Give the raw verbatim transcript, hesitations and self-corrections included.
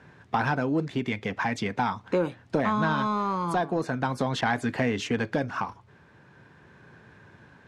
把他的问题点给排解到。对对，哦、那在过程当中，小孩子可以学得更好。